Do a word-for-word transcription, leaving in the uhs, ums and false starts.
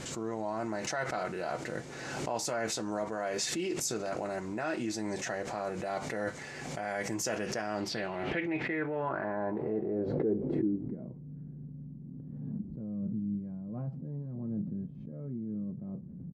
screw on my tripod adapter. Also, I have some rubberized feet so that when I'm not using the tripod adapter, uh, I can set it down, say, on a picnic table, and it is good to go. So the uh, last thing I wanted to show you about